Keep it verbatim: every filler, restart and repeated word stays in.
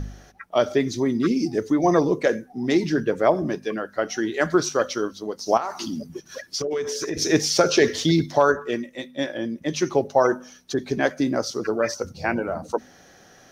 uh, things we need. If we want to look at major development in our country, infrastructure is what's lacking. So it's it's it's such a key part and an integral part to connecting us with the rest of Canada. From